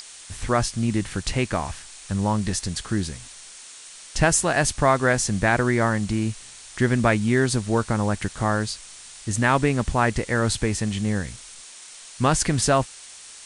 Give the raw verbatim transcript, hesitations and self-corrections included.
the thrust needed for takeoff and long-distance cruising. Tesla's progress in battery R and D, driven by years of work on electric cars, is now being applied to aerospace engineering. Musk himself